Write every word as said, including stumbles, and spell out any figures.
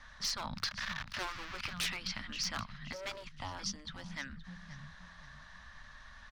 Assault fell the wicked traitor himself, and many thousands with him.